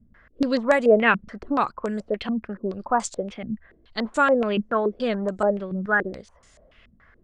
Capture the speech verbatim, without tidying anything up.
He was ready enough to talk when Mister Tulkinghorn questioned him, and finally told him the bundle of letters.